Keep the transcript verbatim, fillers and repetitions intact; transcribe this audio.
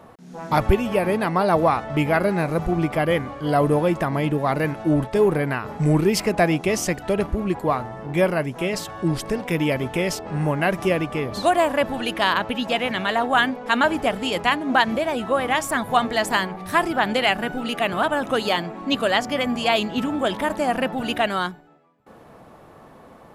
Apirilaren hamalaua, bigarren errepublikaren laurogeita hamairugarren urteurrena, murrizketarik ez sektore publikoan, gerrarik ez, ustelkeriarik ez, monarkiarik ez. Gora errepublika apirilaren hamalauan, hamabit erdietan bandera igoera San Juan plazan, jarri bandera errepublikanoa balkoian, Nikolas Gerendiain Irungo Elkarte Errepublikanoa.